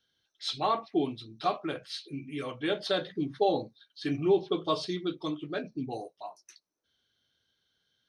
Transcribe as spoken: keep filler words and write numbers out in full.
Smartphones und Tablets in ihrer derzeitigen Form sind nur für passive Konsumenten brauchbar.